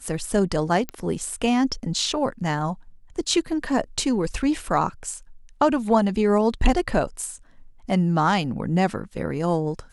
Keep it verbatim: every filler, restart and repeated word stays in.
are so delightfully scant and short now that you can cut two or three frocks out of one of your old petticoats, and mine were never very old.